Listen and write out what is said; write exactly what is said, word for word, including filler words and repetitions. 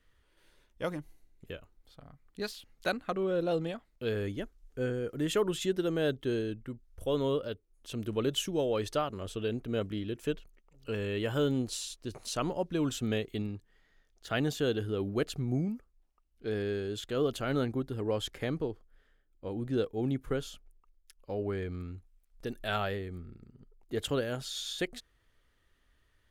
Ja, okay. Ja. Så, yes. Dan, har du øh, lavet mere? Øh, ja. Øh, og det er sjovt, du siger det der med, at øh, du prøvede noget, at, som du var lidt sur over i starten, og så det endte med at blive lidt fedt. Øh, jeg havde en, den samme oplevelse med en tegneserie, der hedder Wet Moon. Øh, skrevet og tegnet af en gut, der hedder Ross Campbell, og udgivet af Oni Press. Og øh, den er, øh, jeg tror, det er seks